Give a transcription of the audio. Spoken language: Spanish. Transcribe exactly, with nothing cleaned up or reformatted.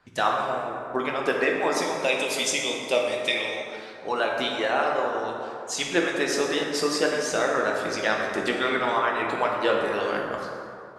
Estamos, porque no tenemos ese contacto físico justamente, o, o la actividad, o simplemente socia- socializar, ¿verdad? Físicamente. Yo creo que nos va a venir como anillo al dedo vernos.